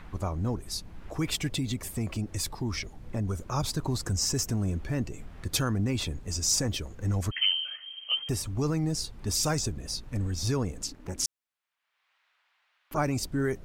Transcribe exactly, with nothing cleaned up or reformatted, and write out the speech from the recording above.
without notice. Quick strategic thinking is crucial, and with obstacles consistently impending, determination is essential in overcoming this willingness, decisiveness, and resilience that fighting spirit